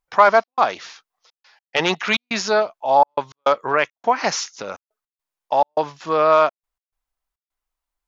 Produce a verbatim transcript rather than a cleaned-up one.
private life, an increase of requests of uh,